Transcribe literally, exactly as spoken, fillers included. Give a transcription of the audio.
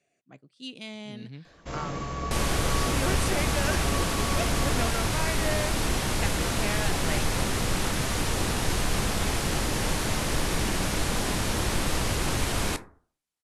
Michael Keaton, mm-hmm. um, Ortega, Winona Ryder, Captain Hera, like.